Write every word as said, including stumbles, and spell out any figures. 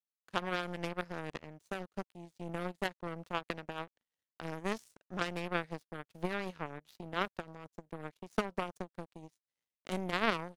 come around the neighborhood and sell cookies, you know exactly what I'm talking about. Uh, this, my neighbor has worked very hard. She knocked on lots of doors. She sold lots of cookies. And now